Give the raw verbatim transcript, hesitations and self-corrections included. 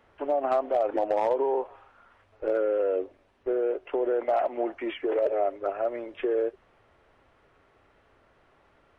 اونان هم برنامه ها رو به طور معمول پیش ببرن و همین که